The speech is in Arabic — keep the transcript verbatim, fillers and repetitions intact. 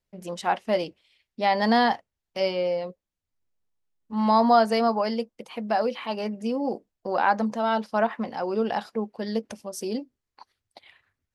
دي مش عارفة ليه. يعني انا آه، ماما زي ما بقولك بتحب قوي الحاجات دي و... وقاعدة متابعة الفرح من اوله لاخره وكل التفاصيل.